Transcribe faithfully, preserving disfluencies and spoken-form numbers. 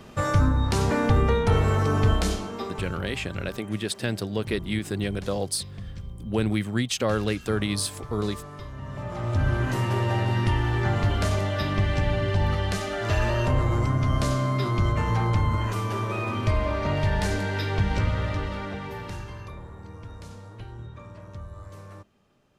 The generation, and I think we just tend to look at youth and young adults when we've reached our late thirties, early